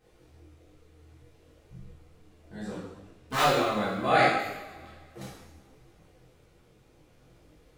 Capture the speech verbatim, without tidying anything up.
There's a bug on my mic.